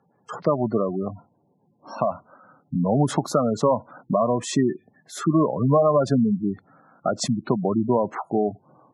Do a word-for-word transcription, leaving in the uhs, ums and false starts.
쳐다보더라고요. 하, 너무 속상해서 말없이 술을 얼마나 마셨는지 아침부터 머리도 아프고